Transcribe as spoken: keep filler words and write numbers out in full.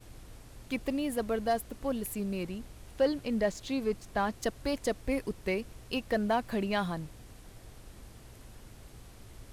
ਕਿਤਨੀ ਜ਼ਬਰਦਸਤ ਭੁੱਲ ਸੀ ਮੇਰੀ, ਫ਼ਿਲਮ ਇੰਡਸਟਰੀ ਵਿਚ ਤਾਂ ਚੱਪੇ-ਚੱਪੇ ਉਤੇ ਇਹ ਕੰਧਾਂ ਖੜੀਆਂ ਹਨ.